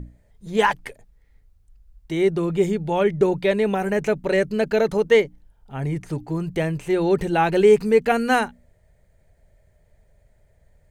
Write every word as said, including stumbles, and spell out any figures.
याक. ते दोघेही बॉल डोक्याने मारण्याचा प्रयत्न करत होते आणि चुकून त्यांचे ओठ लागले एकमेकांना.